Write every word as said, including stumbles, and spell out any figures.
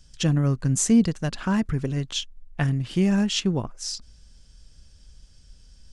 General conceded that high privilege, and here she was.